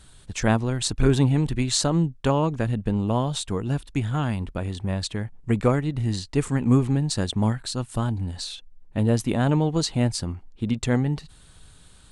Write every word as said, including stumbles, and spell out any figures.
The traveler, supposing him to be some dog that had been lost or left behind by his master, regarded his different movements as marks of fondness, and as the animal was handsome, he determined